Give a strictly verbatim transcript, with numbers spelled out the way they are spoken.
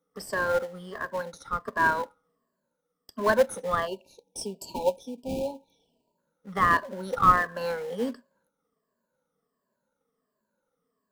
episode, we are going to talk about what it's like to tell people that we are married